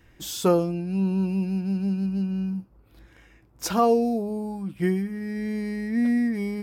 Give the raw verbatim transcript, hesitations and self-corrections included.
信秋雨。